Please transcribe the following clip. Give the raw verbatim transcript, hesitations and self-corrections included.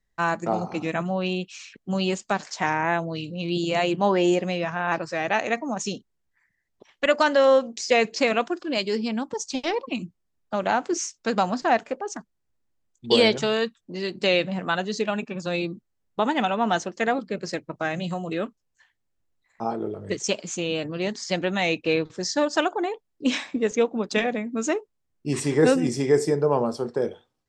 como que yo Ah, era muy, muy esparchada, muy mi vida, ir moverme, viajar, o sea, era, era como así. Pero cuando se, se dio la oportunidad, yo dije, no, pues chévere, ahora pues, pues vamos a ver qué pasa. Y de hecho, bueno, de, de mis hermanas, yo soy la única que soy, vamos a llamarlo mamá soltera, porque pues el papá de mi hijo murió. ah, lo Pues, lamento. Sí, sí, él murió, entonces siempre me dediqué pues, solo, solo con él y, ha sido como chévere, no sé. Y sigues, y no, sigues siendo mamá soltera.